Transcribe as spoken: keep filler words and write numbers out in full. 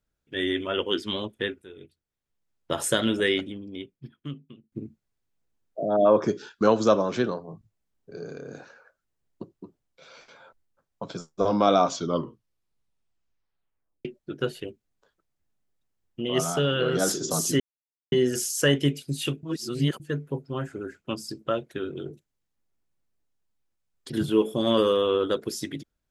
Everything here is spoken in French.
Mais malheureusement, en fait, euh, Barça nous a éliminés. Ah, OK. Mais on vous a vengé, non? Euh, en faisant mal à Arsenal. Tout à fait. Mais Voilà. Le ça, Real s'est senti. c'est, c'est- ça a été une surprise aussi, en fait, pour moi. Je ne pensais pas que qu'ils auront euh, la possibilité